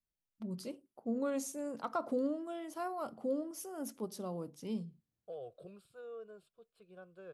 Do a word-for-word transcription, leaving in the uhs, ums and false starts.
뭐지? 공을 쓴, 아까 공을 사용한, 공 쓰는 스포츠라고 했지. 어, 공 쓰는 스포츠긴 한데